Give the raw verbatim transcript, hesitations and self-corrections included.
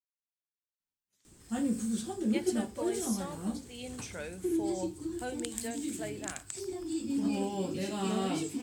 Yet our boys sampled the intro for Homie Don't Play That. 어, 내가